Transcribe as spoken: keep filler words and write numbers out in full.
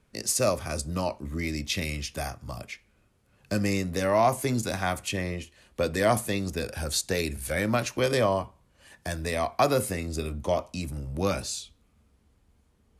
itself has not really changed that much. I mean, there are things that have changed, but there are things that have stayed very much where they are, and there are other things that have got even worse.